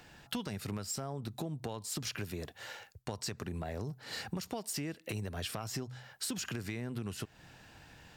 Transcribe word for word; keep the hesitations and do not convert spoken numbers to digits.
toda a informação de como pode subscrever. Pode ser por e-mail, mas pode ser, ainda mais fácil, subscrevendo no seu